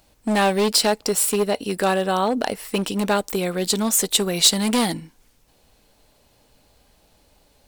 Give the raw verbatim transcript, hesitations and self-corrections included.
Now recheck to see that you got it all by thinking about the original situation again.